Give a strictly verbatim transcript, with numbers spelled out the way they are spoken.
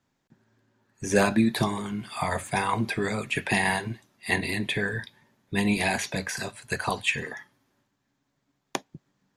Zabuton are found throughout Japan and enter many aspects of the culture.